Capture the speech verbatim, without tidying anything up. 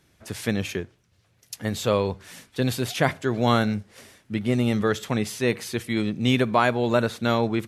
to finish it. And so Genesis chapter one, beginning in verse twenty-six. If you need a Bible, let us know. We've